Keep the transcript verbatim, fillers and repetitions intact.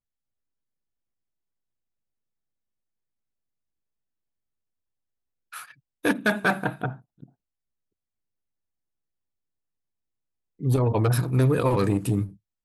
ยอมนะครับนึกไม่ออกจริง